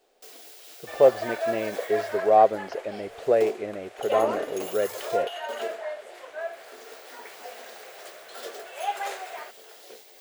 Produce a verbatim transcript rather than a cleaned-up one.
The Plug's nickname is the Robins, and they play in a predominantly red kit.